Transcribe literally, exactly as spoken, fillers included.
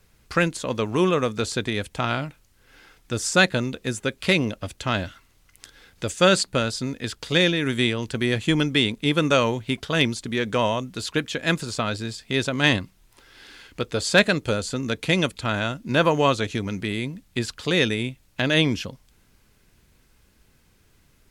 prince or the ruler of the city of Tyre. The second is the king of Tyre. The first person is clearly revealed to be a human being. Even though he claims to be a god, the scripture emphasizes he is a man. But the second person, the king of Tyre, never was a human being, is clearly an angel.